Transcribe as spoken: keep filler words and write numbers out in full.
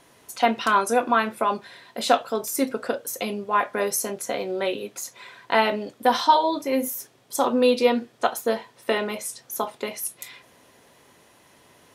It's ten pounds. I got mine from a shop called Supercuts in White Rose Centre in Leeds. Um, the hold is sort of medium, that's the firmest, softest.